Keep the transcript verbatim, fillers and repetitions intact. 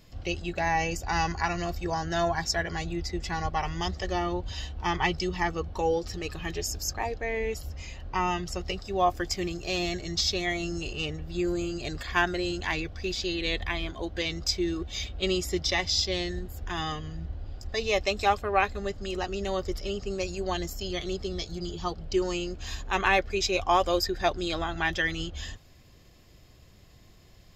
update you guys. Um, I don't know if you all know, I started my YouTube channel about a month ago. Um, I do have a goal to make one hundred subscribers. Um, so thank you all for tuning in and sharing and viewing and commenting. I appreciate it. I am open to any suggestions. Um, But yeah, thank y'all for rocking with me. Let me know if it's anything that you want to see or anything that you need help doing. Um, I appreciate all those who've helped me along my journey.